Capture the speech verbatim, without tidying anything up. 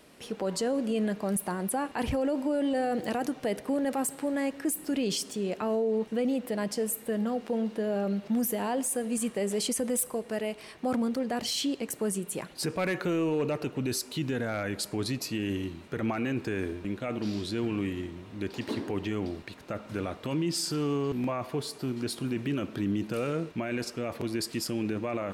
Hipogeu din Constanța, arheologul Radu Petcu ne va spune câți turiști au venit în acest nou punct muzeal să viziteze și să descopere mormântul, dar și expoziția. Se pare că odată cu deschiderea expoziției permanente din cadrul muzeului de tip hipogeu pictat de la Tomis, a fost destul de bine primită, mai ales că a fost deschisă undeva la